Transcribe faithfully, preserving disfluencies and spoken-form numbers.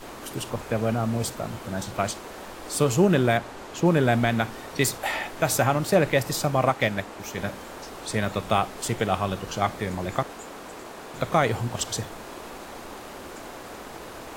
yksityiskohtia voi enää muistaa, mutta näin se taisi se on suunnilleen, suunnilleen mennä. Siis tässähän on selkeästi sama rakenne kuin siinä, siinä tota, Sipilän hallituksen aktiivimalli. Mutta kai on, koska se